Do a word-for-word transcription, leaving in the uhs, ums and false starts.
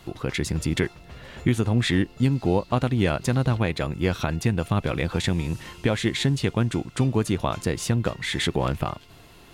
和执行机制。与此同时，英国、澳大利亚、加拿大外长也罕见地发表联合声明，表示深切关注中国计划在香港实施国安法。